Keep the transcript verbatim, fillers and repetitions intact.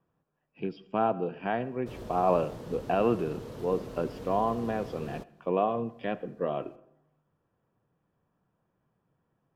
His father Heinrich Paller the Elder was a stonemason at Cologne Cathedral.